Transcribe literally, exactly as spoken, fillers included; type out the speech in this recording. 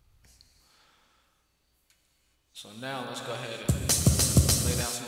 So now let's go ahead and lay down some